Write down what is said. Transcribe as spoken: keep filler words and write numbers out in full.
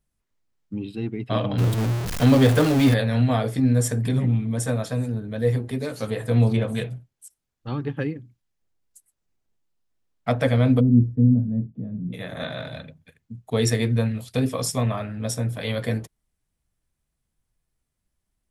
مش زي بقية اه هم المدن. هم بيهتموا بيها يعني، هم عارفين الناس هتجيلهم مثلا عشان الملاهي وكده، فبيهتموا بيها بجد. اه دي حقيقة. حتى كمان برضه السينما هناك يعني آه، كويسة جدا، مختلفة أصلا عن مثلا في أي مكان